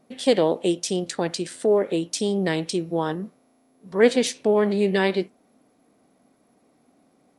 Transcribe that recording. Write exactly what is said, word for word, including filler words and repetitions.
Kittle eighteen twenty-four to eighteen ninety-one, British-born United